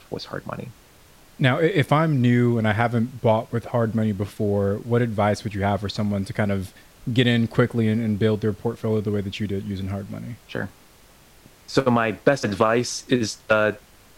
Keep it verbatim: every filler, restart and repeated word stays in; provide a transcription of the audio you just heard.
was hard money. Now, if I'm new and I haven't bought with hard money before, what advice would you have for someone to kind of get in quickly and, and build their portfolio the way that you did using hard money? Sure. So my best advice is uh,